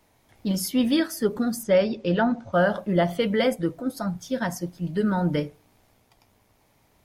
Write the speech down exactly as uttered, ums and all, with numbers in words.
Ils suivirent ce conseil et l'empereur eut la faiblesse de consentir à ce qu'ils demandaient.